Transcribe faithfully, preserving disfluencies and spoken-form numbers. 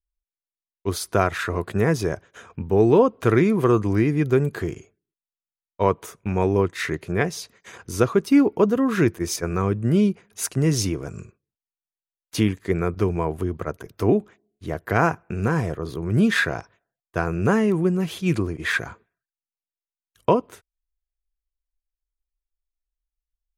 У старшого князя було три вродливі доньки. От молодший князь захотів одружитися на одній з князівен. Тільки надумав вибрати ту, яка найрозумніша та найвинахідливіша. От